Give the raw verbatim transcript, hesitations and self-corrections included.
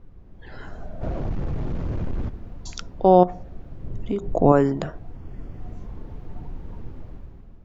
О, прикольно.